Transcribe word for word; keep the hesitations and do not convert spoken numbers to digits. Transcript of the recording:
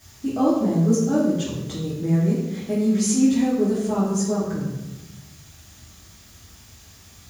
The old man was overjoyed to meet Marian, and he received her with a father's welcome.